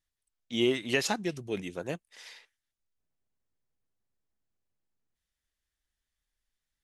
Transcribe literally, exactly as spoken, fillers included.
E ele já sabia do Bolívar, né?